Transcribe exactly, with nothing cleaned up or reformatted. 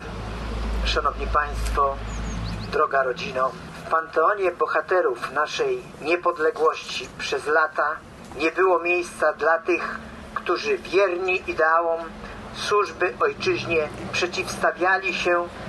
Szanowni Państwo, droga rodzino, w panteonie bohaterów naszej niepodległości przez lata nie było miejsca dla tych, którzy wierni ideałom służby ojczyźnie przeciwstawiali się